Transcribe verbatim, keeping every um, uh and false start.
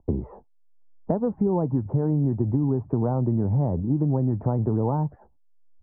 Ever feel like you're carrying your to-do list around in your head even when you're trying to relax?